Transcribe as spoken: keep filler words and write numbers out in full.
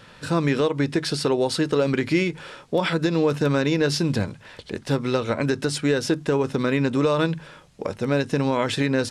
خامي غربي تكساس الوسيط الأمريكي واحد وثمانين سنتا لتبلغ عند التسوية ستة وثمانين دولارا وثمانية وعشرين